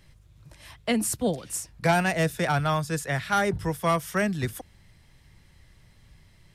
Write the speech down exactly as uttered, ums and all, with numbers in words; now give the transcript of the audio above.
In sports, Ghana F A announces a high-profile friendly